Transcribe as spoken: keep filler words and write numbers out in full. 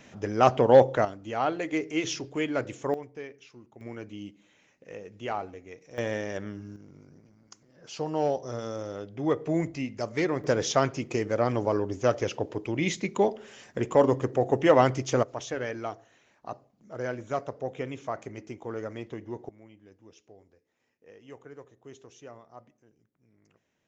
del lato Rocca di Alleghe e su quella di fronte sul comune di, eh, di Alleghe. Ehm, sono eh, due punti davvero interessanti che verranno valorizzati a scopo turistico. Ricordo che poco più avanti c'è la passerella a, realizzata pochi anni fa che mette in collegamento i due comuni, le due sponde. Eh, io credo che questo sia